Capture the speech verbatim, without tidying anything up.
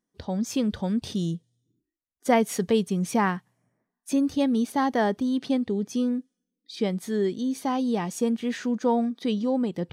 同性同体。在此背景下，今天弥撒的第一篇读经选自《依撒意亚先知书》中最优美的